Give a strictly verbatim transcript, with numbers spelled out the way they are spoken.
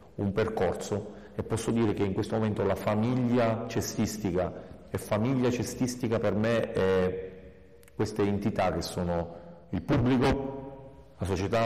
un percorso, e posso dire che in questo momento la famiglia cestistica e famiglia cestistica per me è queste entità che sono il pubblico, la società,